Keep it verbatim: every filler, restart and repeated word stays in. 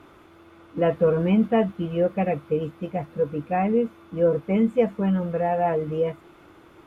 La tormenta adquirió características tropicales y Hortensia fue nombrada al día siguiente.